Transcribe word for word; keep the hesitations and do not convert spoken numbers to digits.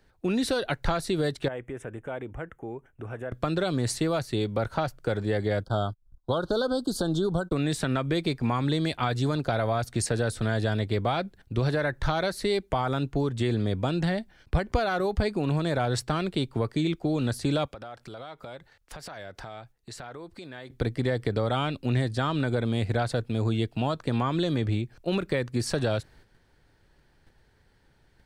उन्नीस सौ अट्ठासी बैच के आईपीएस अधिकारी भट्ट को दो हज़ार पंद्रह में सेवा से बर्खास्त कर दिया गया था। गौरतलब है कि संजीव भट्ट उन्नीस सौ नब्बे के एक मामले में आजीवन कारावास की सजा सुनाए जाने के बाद दो हज़ार अठारह से पालनपुर जेल में बंद है। भट्ट पर आरोप है कि उन्होंने राजस्थान के एक वकील को नशीला पदार्थ लगाकर फंसाया था। इस आरोप की न्यायिक प्रक्रिया के दौरान उन्हें जामनगर में हिरासत में हुई एक मौत के मामले में भी उम्र कैद की सजा